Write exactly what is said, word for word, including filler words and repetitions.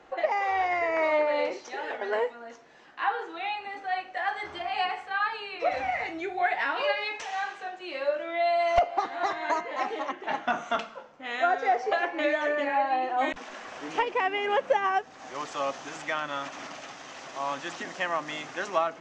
Hey. I was wearing this like the other day. I saw you. Yeah, and you wore it out. You know, you put on some deodorant. Watch out, she's oh. Hi, Kevin. What's up? Yo, what's up? This is Ghana. Uh, just keep the camera on me. There's a lot of